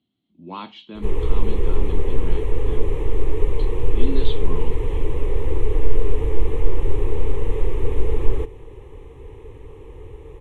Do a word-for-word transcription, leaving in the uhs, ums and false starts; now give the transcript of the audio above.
Watch them, comment on them, interact with them. In this world,